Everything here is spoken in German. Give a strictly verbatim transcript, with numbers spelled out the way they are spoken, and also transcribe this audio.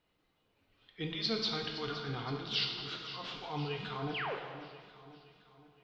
In dieser Zeit wurde eine Handelsschule für Afroamerikaner gegründet.